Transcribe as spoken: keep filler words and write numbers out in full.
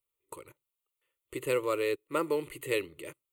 کنم. پیتر وارد، من با اون پیتر میگم.